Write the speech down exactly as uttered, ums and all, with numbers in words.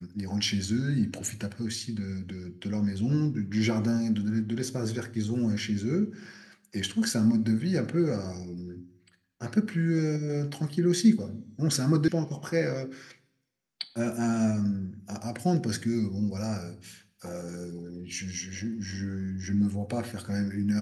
Ils rentrent chez eux, ils profitent après aussi de, de- de leur maison, du, du jardin, de, de- de l'espace vert qu'ils ont euh, chez eux. Et je trouve que c'est un mode de vie un peu, euh, un peu plus euh, tranquille aussi, quoi. Bon, c'est un mode de vie pas encore prêt euh, à, à- à apprendre parce que, bon, voilà, euh, je, je, je, je- je ne me vois pas faire quand même une heure